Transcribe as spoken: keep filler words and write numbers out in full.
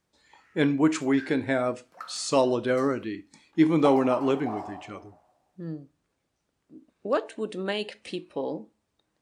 in which we can have solidarity, even though we're not living with each other. Hmm. What would make people